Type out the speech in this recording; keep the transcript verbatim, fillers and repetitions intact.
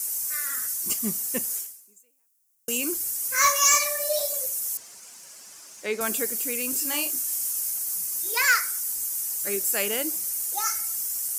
Halloween? Halloween! Are you going trick-or-treating tonight? Yeah. Are you excited? Yeah.